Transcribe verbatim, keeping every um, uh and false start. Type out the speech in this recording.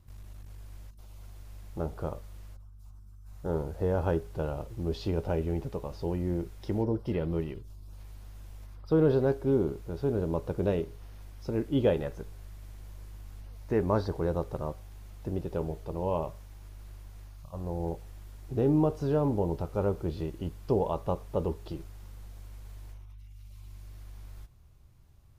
なんか、うん、部屋入ったら虫が大量にいたとか、そういう肝ドッキリは無理よ。そういうのじゃなく、そういうのじゃ全くない、それ以外のやつでマジでこれ嫌だったなって見てて思ったのは、あの年末ジャンボの宝くじいっ等当たったドッキリ。